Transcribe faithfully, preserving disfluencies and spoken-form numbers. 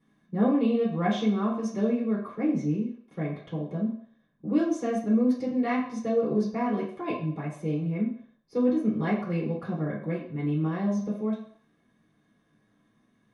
"No need of rushing off as though you were crazy," Frank told them. "Will says the moose didn't act as though it was badly frightened by seeing him, so it isn't likely it will cover a great many miles before